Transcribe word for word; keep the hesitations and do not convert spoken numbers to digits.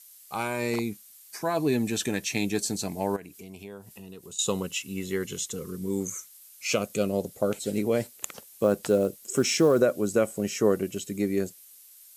I probably am just going to change it since I'm already in here, and it was so much easier just to remove, shotgun all the parts anyway. But uh, for sure, that was definitely shorter, just to give you